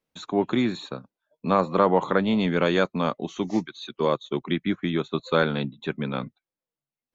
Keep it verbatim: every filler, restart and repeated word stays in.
экономического кризиса на здравоохранение, вероятно, усугубит ситуацию, укрепив ее социальные детерминанты.